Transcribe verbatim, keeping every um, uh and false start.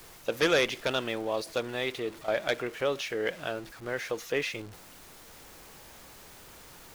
The village economy was dominated by agriculture and commercial fishing.